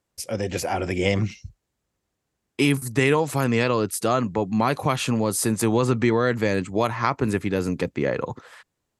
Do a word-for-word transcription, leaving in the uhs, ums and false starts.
Are they just out of the game? If they don't find the idol, it's done. But my question was, since it was a beware advantage, what happens if he doesn't get the idol?